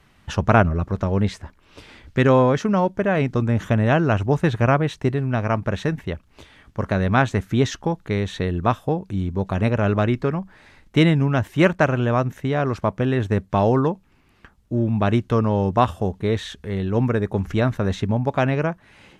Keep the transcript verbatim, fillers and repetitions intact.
soprano, la protagonista. Pero es una ópera en donde en general las voces graves tienen una gran presencia, porque además de Fiesco, que es el bajo, y Bocanegra, el barítono, tienen una cierta relevancia los papeles de Paolo, un barítono bajo que es el hombre de confianza de Simón Bocanegra,